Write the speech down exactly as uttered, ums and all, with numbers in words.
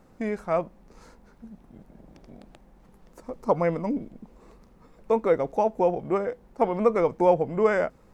พี่ครับทำไมมันต้องต้องเกิดกับครอบครัวผมด้วยทำไมมันต้องเกิดกับตัวผมด้วยอ่ะ